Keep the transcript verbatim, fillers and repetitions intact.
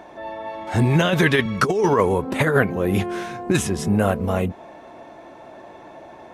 Neither did Goro, apparently. This is not my...